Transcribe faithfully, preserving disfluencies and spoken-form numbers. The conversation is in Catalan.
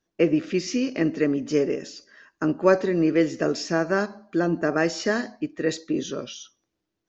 Edifici entre mitgeres, amb quatre nivells d'alçada, planta baixa i tres pisos.